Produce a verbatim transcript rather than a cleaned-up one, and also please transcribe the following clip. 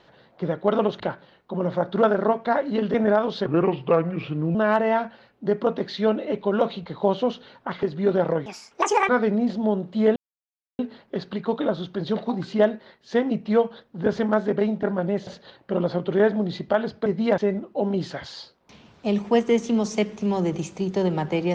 que de acuerdo a los K, como la fractura de roca y el generado severos daños en una área de protección ecológica quejosos a desvío de arroyos. La ciudadana Denise Montiel explicó que la suspensión judicial se emitió desde hace más de veinte meses, pero las autoridades municipales pedían omisas. El juez décimo séptimo de Distrito de Materia